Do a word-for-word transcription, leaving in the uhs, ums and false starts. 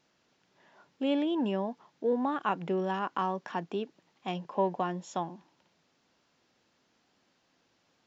Lily Neo Umar Abdullah Al Khatib and Koh Guan Song